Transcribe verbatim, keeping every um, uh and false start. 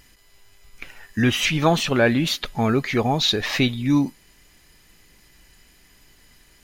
Le suivant sur la liste, en l'occurrence Feiyu